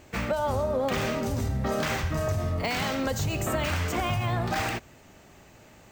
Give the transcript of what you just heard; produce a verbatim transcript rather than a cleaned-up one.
And my cheeks ain't tan.